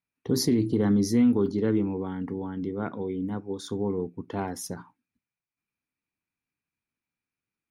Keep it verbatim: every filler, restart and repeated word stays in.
Tosirikira mize ng'ogirabye mu bantu wandiba oyina b'osobola okutaasa.